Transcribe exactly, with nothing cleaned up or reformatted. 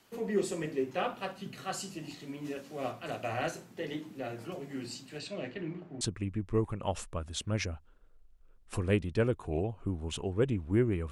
L'homophobie au sommet de l'État, pratique raciste et discriminatoire à la base, telle est la glorieuse situation dans laquelle nous nous trouvons. ...possibly be broken off by this measure. For Lady Delacour, who was already weary of